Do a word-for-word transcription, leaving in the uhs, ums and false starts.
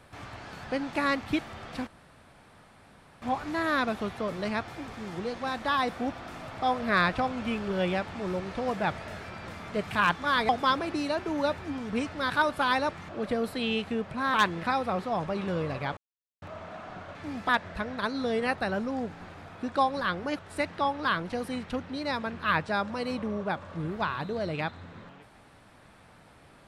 เป็นการคิดเฉพาะหน้าแบบสดๆเลยครับโอ้โหเรียกว่าได้ปุ๊บต้องหาช่องยิงเลยครับหมดลงโทษแบบเด็ดขาดมากออกมาไม่ดีแล้วดูครับพลิกมาเข้าซ้ายแล้วโอเชลซีคือพลาดเข้าเสาสองไปเลยแหละครับปัดทั้งนั้นเลยนะแต่ละลูกคือกองหลังไม่เซตกองหลังเชลซีชุดนี้เนี่ยมันอาจจะไม่ได้ดูแบบหวือหวาด้วยเลยครับ